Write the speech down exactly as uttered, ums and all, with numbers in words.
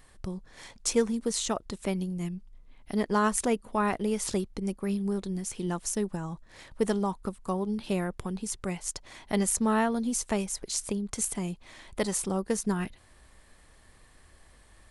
till he was shot defending them, and at last lay quietly asleep in the green wilderness he loved so well, with a lock of golden hair upon his breast, and a smile on his face which seemed to say that a slogger's night